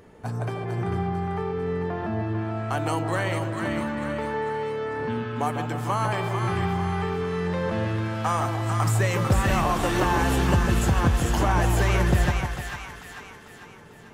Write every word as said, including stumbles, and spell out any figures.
Unknown Brain, Marvin Divine. Uh, I'm saying bye to all the lies and all the times you cried, saying